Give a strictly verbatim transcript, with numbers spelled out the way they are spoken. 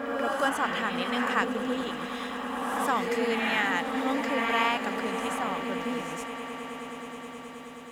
รบกวนสอบถามนิดนึงค่ะคุณผู้หญิงสองคืนเนี่ยช่วงคืนแรกกับคืนที่สองคุณผู้หญิง